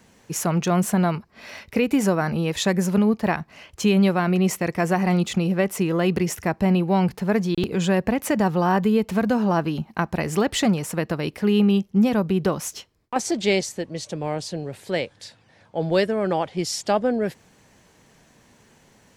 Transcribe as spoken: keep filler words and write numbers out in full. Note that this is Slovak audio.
Som Johnsonom. Kritizovaný je však zvnútra. Tieňová ministerka zahraničných vecí lejbristka Penny Wong tvrdí, že predseda vlády je tvrdohlavý a pre zlepšenie svetovej klímy nerobí dosť. I suggest that Mister Morrison reflect on whether or not his stubborn ref-